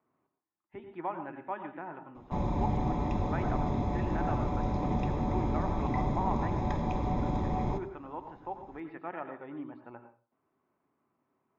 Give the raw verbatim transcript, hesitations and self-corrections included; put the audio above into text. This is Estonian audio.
Heiki Valneri palju tähelepanu saanud hokipoliitik väidab, sel nädalal lasti politseipatrull Rahvamaal maha mängida, mis ei kujutanud otsest ohtu veise karjale ega inimestele.